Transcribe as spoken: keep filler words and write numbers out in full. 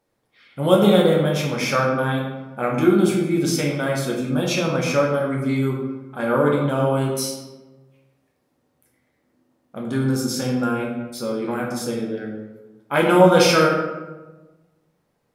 And one thing I didn't mention was Shark Night, and I'm doing this review the same night, so if you mention on my Shark Night review, I already know it. I'm doing this the same night, so you don't have to say it there. I know that Shark...